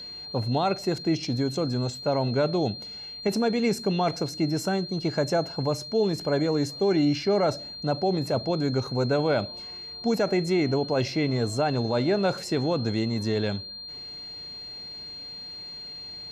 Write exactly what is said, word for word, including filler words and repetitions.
в Марксе в тысяча девятьсот девяносто втором году. Этим обелиском марксовские десантники хотят восполнить пробелы истории и еще раз напомнить о подвигах вэ дэ вэ. Путь от идеи до воплощения занял военных всего две недели.